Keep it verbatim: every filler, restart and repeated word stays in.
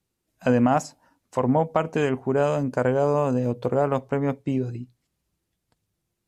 Además, formó parte del jurado encargado de otorgar los Premios Peabody.